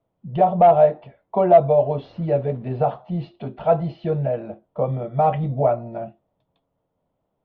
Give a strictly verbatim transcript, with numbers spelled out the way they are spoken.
Garbarek collabore aussi avec des artistes traditionnels comme Marie Boine.